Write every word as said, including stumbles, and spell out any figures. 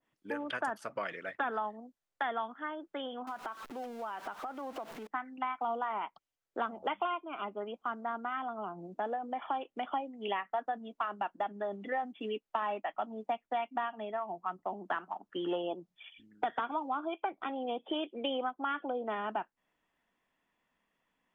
เรื่องถ้าจะสปอยหรืออะไรแต่ร้องแต่ร้องไห้จริงพอตักดูอ่ะตักก็ดูจบซีซั่นแรกแล้วแหละหลังแรกๆเนี่ยอาจจะมีความดราม่าหลังๆจะเริ่มไม่ค่อยไม่ค่อยมีละก็จะมีความแบบดำเนินเรื่องชีวิตไปแต่ก็มีแทรกๆบ้างในเรื่องของความทรงจำของฟีเลนแต่ตั๊กมองว่าเฮ้ยเป็นอนิเมะที่ดีมากๆเลยนะแบบ